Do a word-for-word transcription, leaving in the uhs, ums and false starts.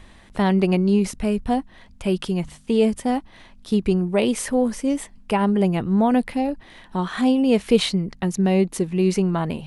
Founding a newspaper, taking a theatre, keeping racehorses, gambling at Monaco are highly efficient as modes of losing money.